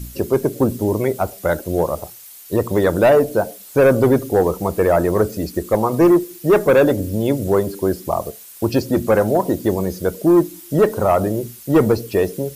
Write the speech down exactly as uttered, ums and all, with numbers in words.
чіпити культурний аспект ворога. Як виявляється, серед довідкових матеріалів російських командирів є перелік днів воїнської слави. У числі перемог, які вони святкують, є крадені, є безчесні